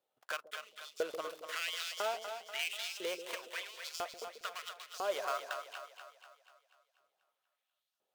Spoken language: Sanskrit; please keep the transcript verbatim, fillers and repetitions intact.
कर्तुं